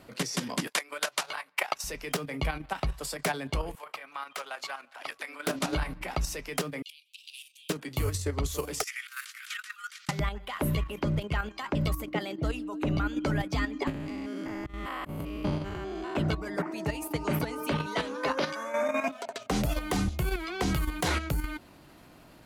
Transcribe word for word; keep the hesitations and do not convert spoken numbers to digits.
Yo tengo la palanca, sé que tú te encanta. Esto se calentó, fue quemando la llanta. Yo tengo la palanca, sé que tú te encanta. Lo pidió y se gozó ese. Palanca, sé que tú te encanta. Esto se calentó y fue quemando la llanta. El pueblo lo pidió y se gozó en Sri Lanka.